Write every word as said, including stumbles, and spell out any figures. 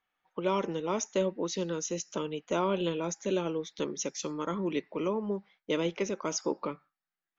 Populaarne lastehobusena, sest ta on ideaalne lastele alustamiseks oma rahuliku loomu ja väikese kasvuga.